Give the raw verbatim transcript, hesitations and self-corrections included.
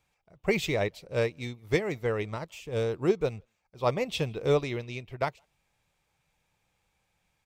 appreciate uh, you very, very much. Uh, Ruben, as I mentioned earlier in the introduction,